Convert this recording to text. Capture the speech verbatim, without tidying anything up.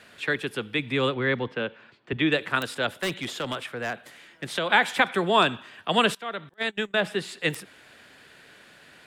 Church, it's a big deal that we're able to, to do that kind of stuff. Thank you so much for that. And so Acts chapter one, I want to start a brand new message. And